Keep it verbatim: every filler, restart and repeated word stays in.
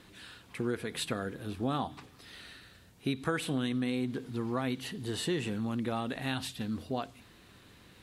terrific start as well. He personally made the right decision when God asked him what